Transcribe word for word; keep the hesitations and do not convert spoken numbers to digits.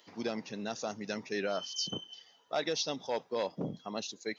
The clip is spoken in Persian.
بودم که نفهمیدم کی رفت. برگشتم خوابگاه، همش تو فکر